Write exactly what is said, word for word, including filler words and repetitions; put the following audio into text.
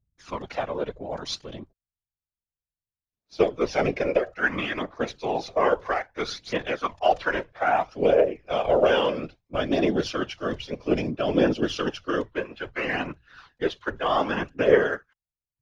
photocatalytic water splitting. So the semiconductor nanocrystals are practiced as an alternate pathway uh, around by many research groups, including Domen's research group in Japan is predominant there.